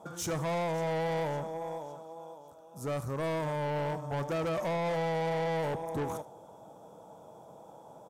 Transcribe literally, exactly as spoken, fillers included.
بچه ها زهرا مادر آب دختر